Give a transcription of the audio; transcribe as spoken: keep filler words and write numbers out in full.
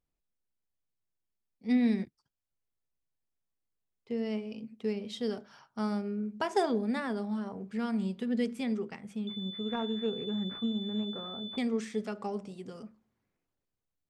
嗯。对对，是的，嗯，巴塞罗那的话，我不知道你对不对建筑感兴趣，你知不知道就是有一个很出名的那个建筑师叫高迪的。